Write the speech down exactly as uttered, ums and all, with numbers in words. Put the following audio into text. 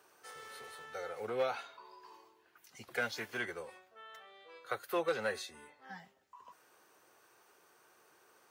そうそうそう。だから俺は一貫して言ってるけど格闘家じゃないし、はい、